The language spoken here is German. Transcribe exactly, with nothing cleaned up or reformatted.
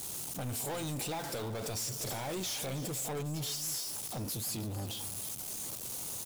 Meine Freundin klagt darüber, dass sie drei Schränke voll nichts anzuziehen hat.